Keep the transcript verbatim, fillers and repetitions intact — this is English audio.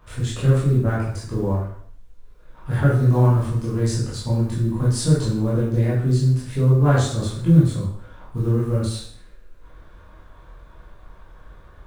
pushed carefully back into the water. I hardly know enough of the race at this moment to be quite certain whether they had reason to feel obliged to us for doing so, or the reverse.